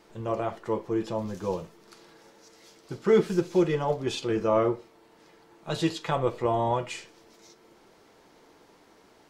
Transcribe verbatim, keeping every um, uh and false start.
and not after I put it on the gun. The proof of the pudding, obviously though, as it's camouflage,